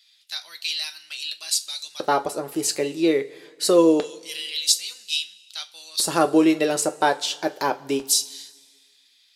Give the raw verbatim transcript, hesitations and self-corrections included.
or kailangan mailabas bago matapos ang fiscal year. So, i-release na yung game, tapos sahabulin na lang sa patch at updates.